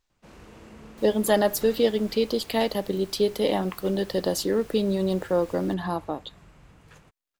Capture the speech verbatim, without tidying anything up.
Während seiner zwölfjährigen Tätigkeit habilitierte er und gründete das European Union Program in Harvard.